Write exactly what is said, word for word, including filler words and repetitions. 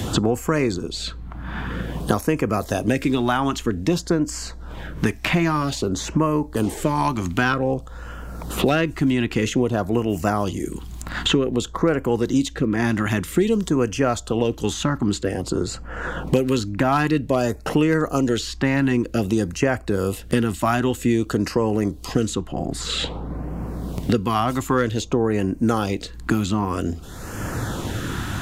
Some more phrases. Now think about that. Making allowance for distance, the chaos and smoke and fog of battle, flag communication would have little value. So it was critical that each commander had freedom to adjust to local circumstances, but was guided by a clear understanding of the objective and a vital few controlling principles. The biographer and historian Knight goes on.